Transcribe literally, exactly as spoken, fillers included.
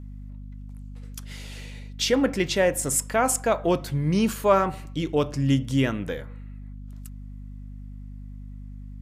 Чем отличается сказка от мифа и от легенды?